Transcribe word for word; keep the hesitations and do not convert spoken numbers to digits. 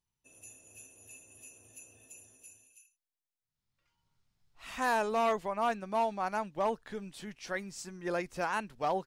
Hello everyone, I'm the Mole Man and welcome to Train Simulator and welcome